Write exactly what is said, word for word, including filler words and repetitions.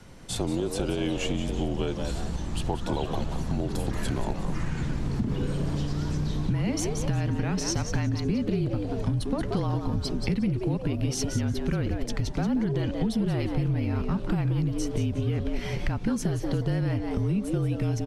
Съм iecerējuši izbūvēt sporta laukumu multifunkcionālu. Mēs, tā ir Brasas apkaimes biedrība, un sporta laukums ir viņu kopīgi izsapņots projekts, kas pērnruden uzvarēja pirmajā apkaimju iniciatīvu, jeb, kā pilsēta to dēvē, līdzdalīgās